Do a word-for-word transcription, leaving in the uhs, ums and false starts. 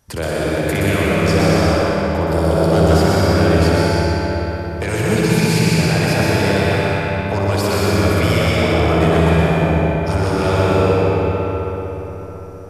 Trae crimen organizado contra las bandas criminales. Pero no es difícil ganar esa pelea por nuestra geografía, por la manera como han logrado